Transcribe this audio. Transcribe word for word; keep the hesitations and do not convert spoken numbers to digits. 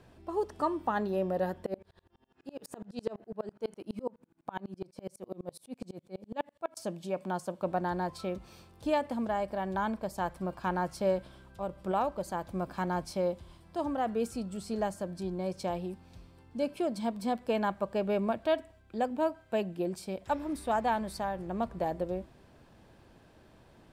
बहुत कम पानी एहिमे रहतै। ई सब्जी जब उबलतै तऽ इहो पानी जे छै से ओहिमे सूखि जेतै। लटपट सब्जी अपना सबके बनाना छै, किया तऽ हमरा एकरा नानके साथमे खाना छै और पुलावके साथमे खाना छै, तो हमरा बेसी जुसीला सब्जी नहीं चाही। देखियो झप झप के एना पकेबै। मटर लगभग पक गेल छै। अब हम स्वादानुसार नमक दए देबै।